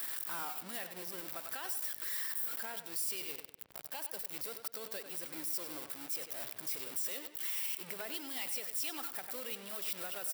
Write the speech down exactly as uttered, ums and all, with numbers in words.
Мы организуем подкаст. Каждую серию подкастов ведет кто-то из организационного комитета конференции. И говорим мы о тех темах, которые не очень ложатся